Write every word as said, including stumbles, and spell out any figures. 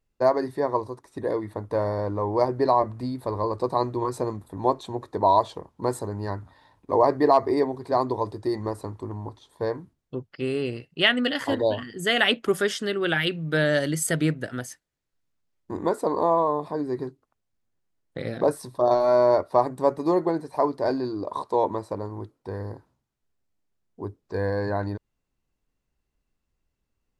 اللعبة دي فيها غلطات كتير قوي، فانت لو واحد بيلعب دي فالغلطات عنده مثلا في الماتش ممكن تبقى عشرة مثلا يعني. لو واحد بيلعب ايه ممكن تلاقي عنده غلطتين مثلا طول الماتش، فاهم؟ اوكي، يعني من الاخر حاجة زي لعيب بروفيشنال ولعيب آه، لسه بيبدأ مثلا. مثلا اه حاجة زي كده. فاهم. بس ف... فانت فانت دورك بقى إن انت تحاول تقلل الأخطاء مثلا وت... وت... يعني